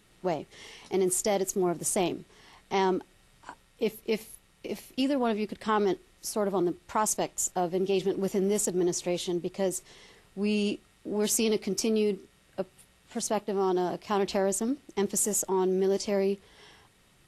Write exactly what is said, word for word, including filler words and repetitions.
way, and instead it's more of the same. Um, if, if, if either one of you could comment sort of on the prospects of engagement within this administration, because we, we're seeing a continued uh, perspective on uh, counterterrorism, emphasis on military